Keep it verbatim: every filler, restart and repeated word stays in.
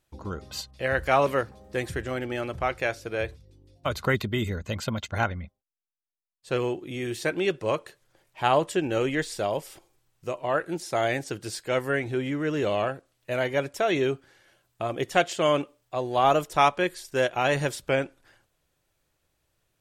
groups. Eric Oliver, thanks for joining me on the podcast today. Oh, it's great to be here. Thanks so much for having me. So you sent me a book, How to Know Yourself, The Art and Science of Discovering Who You Really Are. And I got to tell you, um, it touched on a lot of topics that I have spent